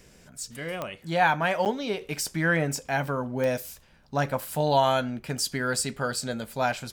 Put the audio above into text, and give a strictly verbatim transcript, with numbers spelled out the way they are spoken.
Really? Yeah, my only experience ever with like a full-on conspiracy person in the flesh was